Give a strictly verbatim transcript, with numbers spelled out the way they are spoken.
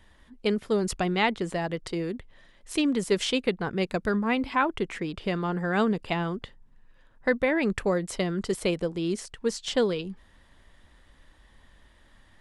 influenced by Madge's attitude, seemed as if she could not make up her mind how to treat him on her own account. Her bearing towards him, to say the least, was chilly.